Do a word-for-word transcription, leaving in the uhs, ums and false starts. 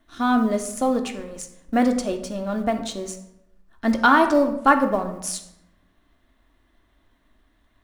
harmless solitaries meditating on benches, and idle vagabonds